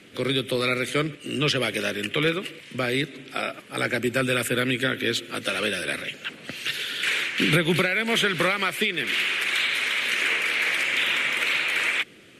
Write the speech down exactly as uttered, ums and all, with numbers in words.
Corriendo toda la región, no se va a quedar en Toledo, va a ir a, a la capital de la cerámica, que es a Talavera de la Reina. Recuperaremos el programa Cine.